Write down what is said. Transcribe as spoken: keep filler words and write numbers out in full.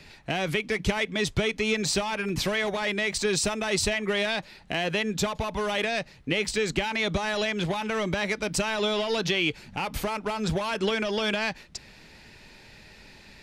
Uh, Victor Kate misbeat the inside, and three away. Next is Sunday Sangria, uh, then Top Operator. Next is Garnier Bale, M's Wonder, and back at the tail, Earlology. Up front runs wide, Luna Luna.